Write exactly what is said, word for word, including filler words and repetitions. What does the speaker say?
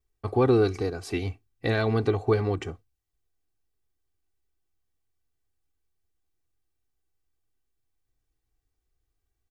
Me acuerdo del Tera, sí. En algún momento lo jugué mucho.